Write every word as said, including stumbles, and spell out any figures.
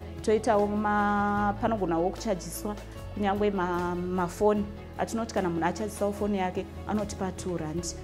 Toitawo ma panogona wokuchajiswa kunyangwe mafoni atinoti kana munhu achajisawo foni yake anotipa two rand.